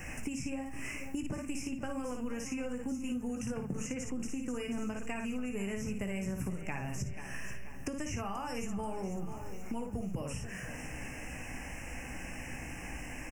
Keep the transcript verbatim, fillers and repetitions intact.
justícia i participa en l'elaboració de continguts del procés constituent amb Arcadi Oliveres i Teresa Forcades. Tot això és molt, molt pompós.